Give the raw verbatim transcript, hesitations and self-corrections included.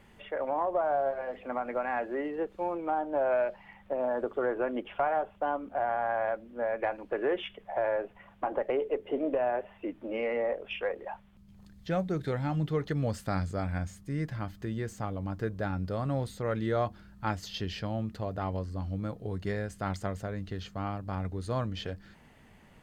شما و شنوندگان عزیزتون، من دکتر رضا نیکفر هستم، دندونپزشک از منطقه اپینگ در سیدنی استرالیا. جناب دکتر، همونطور که مستحضر هستید، هفته سلامت دندان استرالیا از ششم تا دوازدهم اوگست در سراسر این کشور برگزار میشه.